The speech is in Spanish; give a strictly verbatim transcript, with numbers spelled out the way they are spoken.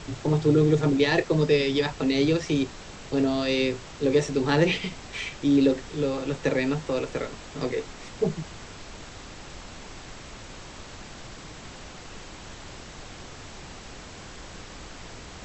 cómo es tu núcleo familiar, cómo te llevas con ellos y, bueno, eh, lo que hace tu madre y lo, lo, los terrenos, todos los terrenos. Ok.